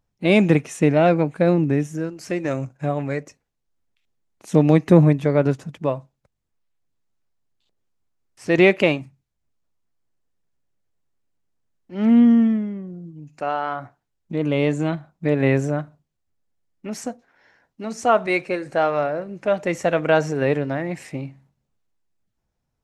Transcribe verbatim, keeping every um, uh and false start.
Hendrick, sei lá, qualquer um desses, eu não sei não, realmente. Sou muito ruim de jogador de futebol. Seria quem? Hum, tá. Beleza, beleza. Não, sa não sabia que ele tava. Eu não perguntei se era brasileiro, né? Enfim.